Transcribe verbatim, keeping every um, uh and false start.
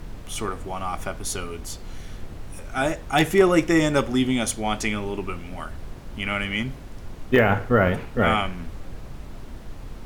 sort of one-off episodes, I I feel like they end up leaving us wanting a little bit more. You know what I mean? Yeah, right, right. Um,